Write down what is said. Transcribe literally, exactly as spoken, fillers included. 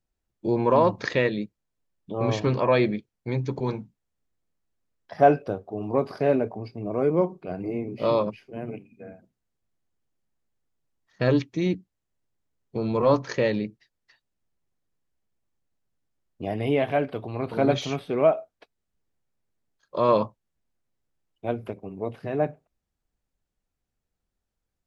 ومرات خالي، ومش اه. من قرايبي، مين تكون؟ خالتك ومرات خالك ومش من قرايبك، يعني ايه؟ مش اه، مش فاهم ال... خالتي ومرات خالي، يعني هي خالتك ومرات خالك في ومش، نفس الوقت؟ اه. خالتك ومرات خالك.